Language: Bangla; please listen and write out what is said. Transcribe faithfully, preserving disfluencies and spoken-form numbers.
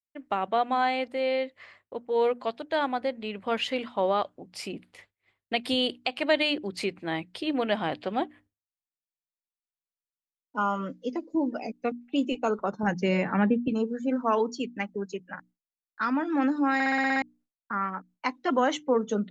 বাবা মায়েদের ওপর কতটা আমাদের নির্ভরশীল হওয়া উচিত, নাকি একেবারেই উচিত নয়, কি মনে হয় তোমার? আম, এটা খুব একটা ক্রিটিক্যাল কথা যে আমাদের কি নির্ভরশীল হওয়া উচিত নাকি উচিত না। আমার মনে হয় আহ একটা বয়স পর্যন্ত